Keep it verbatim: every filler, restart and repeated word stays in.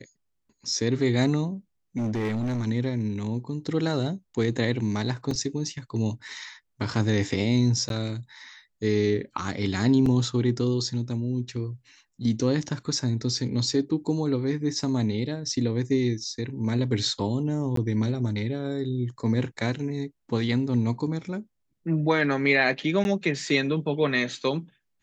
ser vegano de una manera no controlada puede traer malas consecuencias como bajas de defensa, eh, a- el ánimo sobre todo se nota mucho y todas estas cosas. Entonces, no sé tú cómo lo ves de esa manera, si lo ves de ser mala persona o de mala manera el comer carne pudiendo no comerla. Bueno, mira, aquí como que siendo un poco honesto.